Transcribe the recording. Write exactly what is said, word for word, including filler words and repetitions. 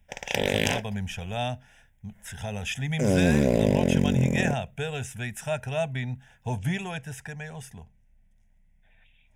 שחברה בממשלה צריכה להשלים עם זה, למרות שמנהיגיה, פרס ויצחק רבין, הובילו את הסכמי אוסלו.